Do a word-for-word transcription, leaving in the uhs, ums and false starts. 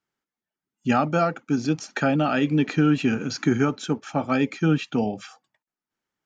Jaberg besitzt keine eigene Kirche, es gehört zur Pfarrei Kirchdorf.